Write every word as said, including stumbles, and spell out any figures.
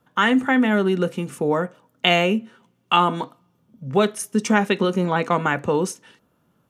I'm primarily looking for A, um, what's the traffic looking like on my post?